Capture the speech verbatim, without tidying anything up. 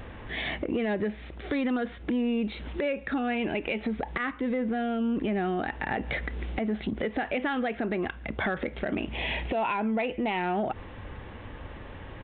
you know, just freedom of speech, Bitcoin, like it's just activism, you know, I, I just, it's, it sounds like something perfect for me. So I'm right now